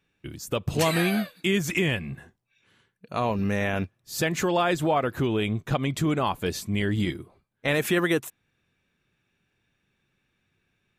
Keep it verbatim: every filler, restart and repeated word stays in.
The plumbing is in. Oh, man. Centralized water cooling coming to an office near you. And if you ever get